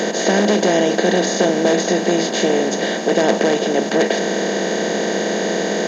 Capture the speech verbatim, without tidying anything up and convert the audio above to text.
Sandra Denny could have sung most of these tunes without breaking a brick.